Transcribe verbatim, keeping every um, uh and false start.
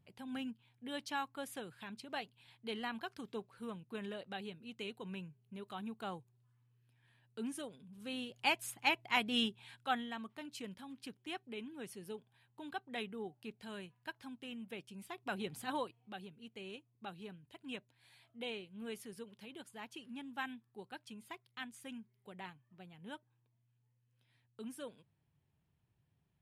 thông minh đưa cho cơ sở khám chữa bệnh để làm các thủ tục hưởng quyền lợi bảo hiểm y tế của mình nếu có nhu cầu. Ứng dụng vê ét ét i đê còn là một kênh truyền thông trực tiếp đến người sử dụng, cung cấp đầy đủ kịp thời các thông tin về chính sách bảo hiểm xã hội, bảo hiểm y tế, bảo hiểm thất nghiệp, để người sử dụng thấy được giá trị nhân văn của các chính sách an sinh của Đảng và Nhà nước. Ứng dụng